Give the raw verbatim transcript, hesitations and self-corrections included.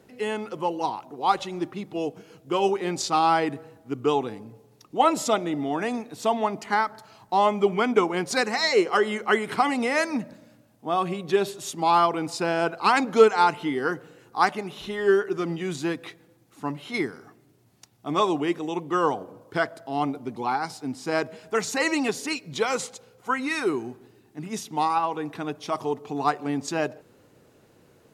in the lot, watching the people go inside the building. One Sunday morning, someone tapped on the window and said, "Hey, are you are you coming in?" Well, he just smiled and said, "I'm good out here. I can hear the music from here." Another week, a little girl pecked on the glass and said, "They're saving a seat just for you." And he smiled and kind of chuckled politely and said,